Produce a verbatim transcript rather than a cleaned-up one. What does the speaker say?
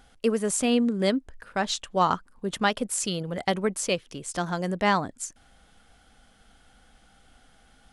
It was the same limp, crushed walk which Mike had seen when Edward's safety still hung in the balance.